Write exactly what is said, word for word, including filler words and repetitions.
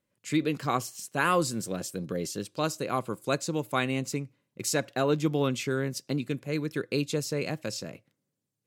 Treatment costs thousands less than braces, plus they offer flexible financing, accept eligible insurance, and you can pay with your H S A F S A.